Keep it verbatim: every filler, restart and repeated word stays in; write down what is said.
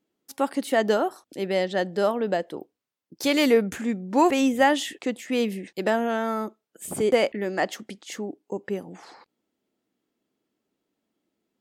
sport que tu adores? Eh bien, j'adore le bateau. Quel est le plus beau paysage que tu aies vu? Eh bien, c'était le Machu Picchu au Pérou.